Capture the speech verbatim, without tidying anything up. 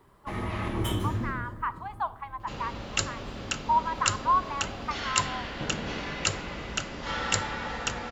ห้องน้ำค่ะช่วยส่งใครมาจัดการที่ไหนโทรมาสามรอบแล้วไม่มีใครมาเลย